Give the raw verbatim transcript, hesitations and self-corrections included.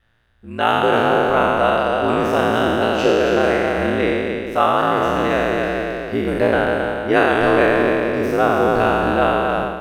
नागपूर प्रांतात पोलिसांना लक्ष वेधणारे हल्ले सामान्य झाले आहेत. ही घटना या आठवड्यातील तिसरा मोठा हल्ला होता.